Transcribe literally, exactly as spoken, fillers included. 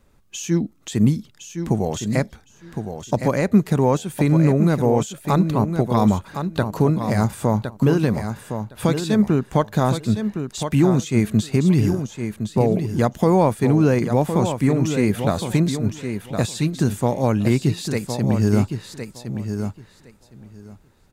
syv til ni på vores app. På vores og på appen kan du også finde nogle af vores andre programmer, der kun er for medlemmer. For eksempel podcasten Spionchefens Hemmelighed, hvor jeg prøver at finde ud af, hvorfor spionchef Lars Findsen er sigtet for at lække statshemmeligheder.